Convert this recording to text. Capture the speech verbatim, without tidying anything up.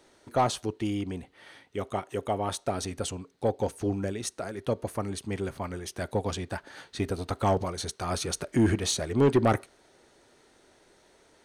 kasvutiimin, joka, joka vastaa siitä sun koko funnelista, eli top of funnelista, middle funnelista ja koko siitä, siitä tota kaupallisesta asiasta yhdessä, eli myyntimark-